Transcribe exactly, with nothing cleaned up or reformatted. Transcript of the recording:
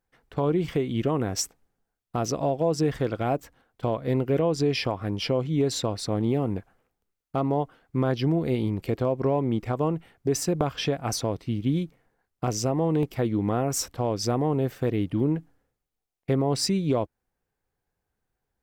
تاریخ ایران است. از آغاز خلقت تا انقراض شاهنشاهی ساسانیان. اما مجموع این کتاب را میتوان به سه بخش اساطیری از زمان کیومرث تا زمان فریدون، حماسی یا